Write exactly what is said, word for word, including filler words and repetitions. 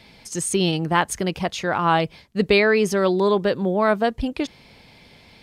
to seeing. That's going to catch your eye. The berries are a little bit more of a pinkish